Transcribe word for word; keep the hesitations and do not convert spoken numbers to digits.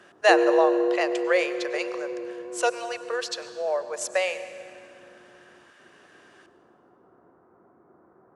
Then the long-pent rage of England suddenly burst in war with Spain.